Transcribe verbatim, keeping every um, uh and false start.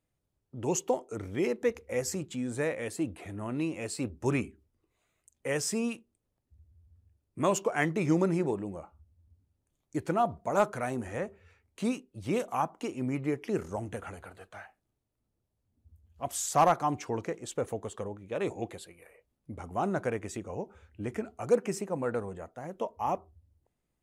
دوستوں ریپ ایک ایسی چیز ہے، ایسی گھنونی، ایسی بری، ایسی، میں اس کو اینٹی ہیومن ہی بولوں گا، اتنا بڑا کرائم ہے کہ یہ آپ کے امیڈیٹلی رونگٹے کھڑے کر دیتا ہے. آپ سارا کام چھوڑ کے اس پہ فوکس کرو کہ یار ہو کیسے گیا ہے. بھگوان نہ کرے کسی کا ہو، لیکن اگر کسی کا مرڈر ہو جاتا ہے تو آپ